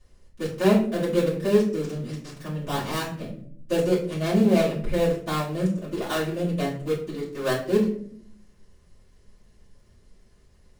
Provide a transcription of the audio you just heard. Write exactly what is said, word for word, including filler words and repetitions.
The strength of a given criticism is determined by asking, does it in any way impair the soundness of the argument against which it is directed?